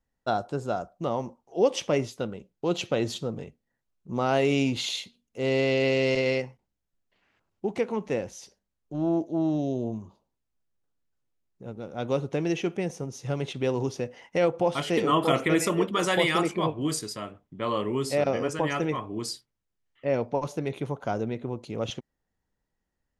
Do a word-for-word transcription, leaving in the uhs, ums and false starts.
Exato, exato. Não, outros países também. Outros países também. Mas é, o que acontece? O, o... Agora agora tu até me deixou pensando se realmente Bielorrússia é. É, eu posso Acho que ter, eu não, cara, posso porque ter, eles são me- muito eu mais posso ter me alinhados com a equivocado. Rússia, sabe? Bielorrússia, É, bem eu mais posso ter alinhado com a me, Rússia. é, eu posso ter me equivocado, eu me equivoquei. Eu acho que